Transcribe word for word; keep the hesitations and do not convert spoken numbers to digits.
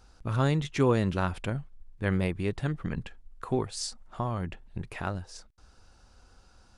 Behind joy and laughter, there may be a temperament, coarse, hard, and callous.